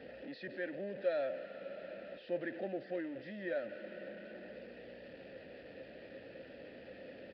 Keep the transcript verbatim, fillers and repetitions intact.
e se pergunta sobre como foi o dia,